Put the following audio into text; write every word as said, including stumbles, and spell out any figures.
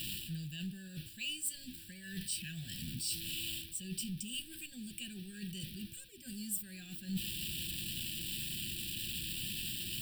November Praise and Prayer Challenge. So today we're going to look at a word that we probably don't use very often,